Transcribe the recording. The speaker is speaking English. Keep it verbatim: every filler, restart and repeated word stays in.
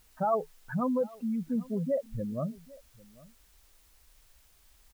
How how much do you think we'll get, Penrod?